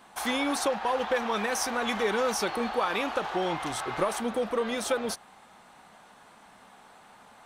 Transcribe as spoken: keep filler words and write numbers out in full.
Fim, o São Paulo permanece na liderança com quarenta pontos. O próximo compromisso é no